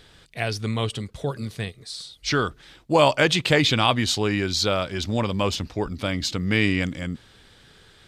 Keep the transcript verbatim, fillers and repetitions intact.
as the most important things? Sure. Well, education obviously is uh, is one of the most important things to me, and, and